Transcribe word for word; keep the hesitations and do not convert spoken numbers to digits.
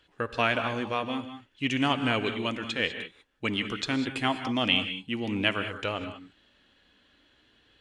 Replied Ali Baba, "You do not know what you undertake. When you pretend to count the money, you will never have done."